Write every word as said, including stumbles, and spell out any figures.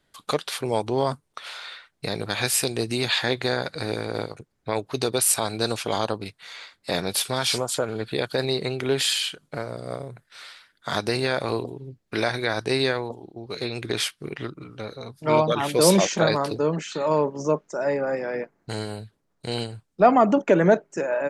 فكرت في الموضوع. يعني بحس ان دي حاجة آه، موجودة بس عندنا في العربي. يعني ما تسمعش مثلا ان في اغاني انجليش آه، عادية او بلهجة عادية و- وانجليش اه، باللغة ما الفصحى عندهمش ما بتاعتهم. عندهمش اه بالظبط، ايوه ايوه ايوه. مم. مم. لا، ما عندهم كلمات.